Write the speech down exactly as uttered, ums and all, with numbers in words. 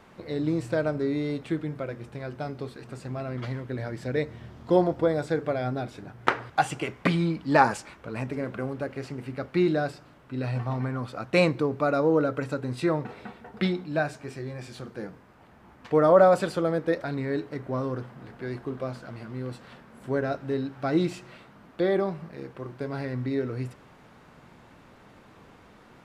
el Instagram de D J Tripping para que estén al tanto. Esta semana me imagino que les avisaré cómo pueden hacer para ganársela. Así que pilas. Para la gente que me pregunta qué significa pilas, pilas es más o menos atento, para bola, presta atención. Pilas que se viene ese sorteo. Por ahora va a ser solamente a nivel Ecuador. Les pido disculpas a mis amigos fuera del país, pero eh, por temas de envío y logística